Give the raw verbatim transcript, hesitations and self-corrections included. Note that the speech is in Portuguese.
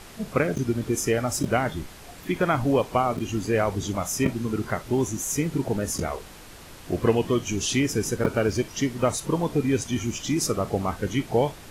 O prédio do M T C E na cidade fica na rua Padre José Alves de Macedo, número quatorze, Centro Comercial. O promotor de justiça e secretário executivo das promotorias de justiça da comarca de Icó